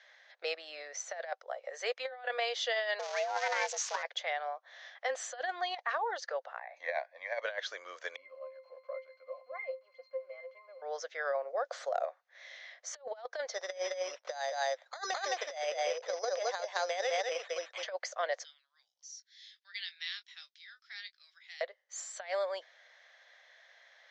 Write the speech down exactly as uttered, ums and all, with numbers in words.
Maybe you set up like a Zapier automation, reorganize a Slack channel, and suddenly hours go by. Yeah, and you haven't actually moved the needle on your core project at all. Right, you've just been managing the rules of your own workflow. So welcome to today's deep dive. Our mission today is to look at how humanity basically chokes on its own rules. We're going to map how bureaucratic overhead silently